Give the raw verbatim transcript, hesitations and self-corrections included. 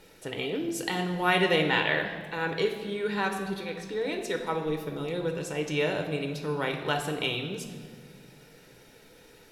and aims, and why do they matter? Um, if you have some teaching experience, you're probably familiar with this idea of needing to write lesson aims.